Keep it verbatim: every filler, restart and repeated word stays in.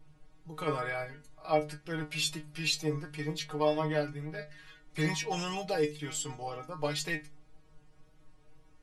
Bu kadar yani. Artık böyle piştik piştiğinde, pirinç kıvama geldiğinde pirinç ununu da ekliyorsun bu arada. Başta et,